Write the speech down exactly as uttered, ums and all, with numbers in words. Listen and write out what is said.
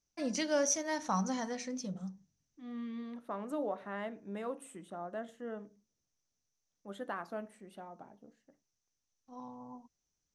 那你这个现在房子还在申请吗？嗯，房子我还没有取消，但是我是打算取消吧，就是。哦，